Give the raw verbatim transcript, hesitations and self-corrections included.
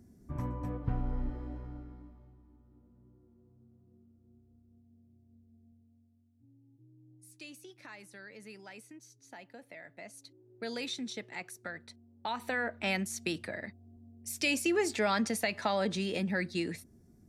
Stacey Kaiser is a licensed psychotherapist, relationship expert, author, and speaker. Stacey was drawn to psychology in her youth